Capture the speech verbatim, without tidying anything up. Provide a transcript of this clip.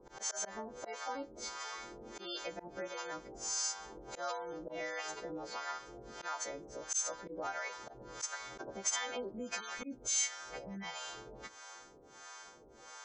This is a whole Bitcoin. The event version of film where the most not in, so it's still pretty blurry. But next time it will be complete.